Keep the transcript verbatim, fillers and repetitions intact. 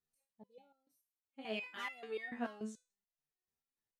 Adios. Hey, I am your host,